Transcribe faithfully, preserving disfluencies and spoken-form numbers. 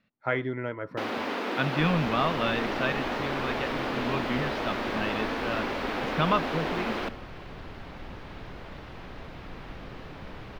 How you doing tonight, my friend? I'm doing well. Uh, excited to uh, get into some World Junior stuff tonight. It's uh, it's come up quickly.